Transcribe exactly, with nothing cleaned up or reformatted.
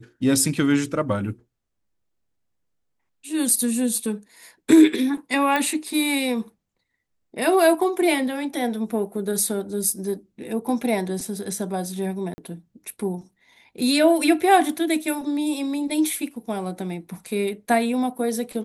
E é assim que eu vejo o trabalho. Justo, justo. Eu acho que eu, eu compreendo, eu entendo um pouco da sua, das- da- eu compreendo essa, essa base de argumento. Tipo, e, eu, e o pior de tudo é que eu me, me identifico com ela também, porque tá aí uma coisa que eu